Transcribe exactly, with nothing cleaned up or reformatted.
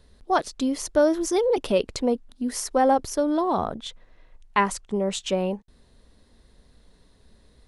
"What do you suppose was in the cake to make you swell up so large?" asked Nurse Jane.